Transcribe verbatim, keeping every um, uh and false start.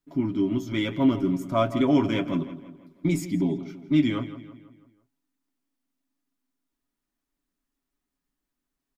kurduğumuz ve yapamadığımız tatili orada yapalım. Mis gibi olur. Ne diyorsun?